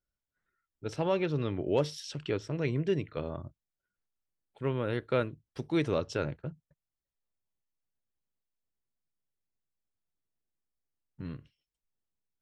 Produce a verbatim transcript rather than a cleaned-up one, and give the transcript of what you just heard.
근데 사막에서는 뭐 오아시스 찾기가 상당히 힘드니까 그러면 약간 북극이 더 낫지 않을까? 음.